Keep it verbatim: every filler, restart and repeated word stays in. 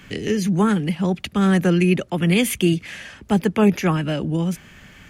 One helped by the lead of an esky, but the boat driver was